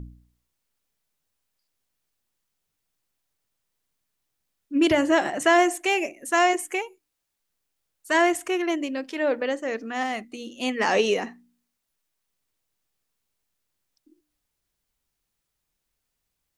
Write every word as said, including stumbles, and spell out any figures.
Mira, sa- ¿sabes qué? ¿Sabes qué? ¿Sabes qué, Glendy? No quiero volver a saber nada de ti en la vida.